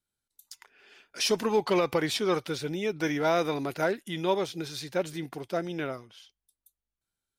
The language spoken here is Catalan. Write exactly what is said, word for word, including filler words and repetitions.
Això provoca l'aparició d'artesania derivada del metall i noves necessitats d'importar minerals.